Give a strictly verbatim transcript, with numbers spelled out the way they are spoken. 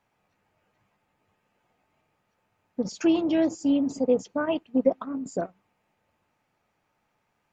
The stranger seemed satisfied with the answer.